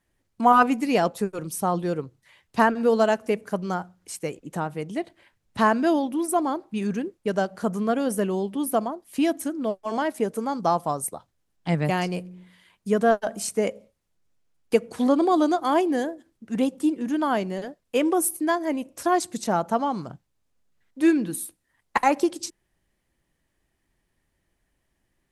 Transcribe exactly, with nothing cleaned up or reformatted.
Mavidir ya, atıyorum, sallıyorum. Pembe olarak da hep kadına işte ithaf edilir. Pembe olduğu zaman bir ürün ya da kadınlara özel olduğu zaman fiyatı normal fiyatından daha fazla. Evet. Yani ya da işte, ya kullanım alanı aynı, ürettiğin ürün aynı. En basitinden hani tıraş bıçağı, tamam mı? Dümdüz. Erkek için